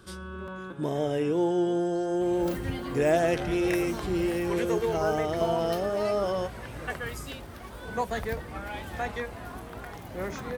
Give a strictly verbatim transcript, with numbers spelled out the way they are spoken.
My own gratitude. No, thank you. All right. Thank you. There she is.